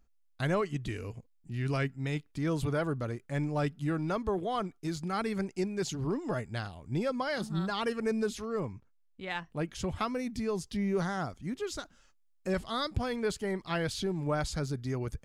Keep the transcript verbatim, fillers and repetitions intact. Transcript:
I know what you do. You like make deals with everybody. And like your number one is not even in this room right now. Nehemiah's uh-huh. not even in this room. Yeah. Like, so how many deals do you have? You just, if I'm playing this game, I assume Wes has a deal with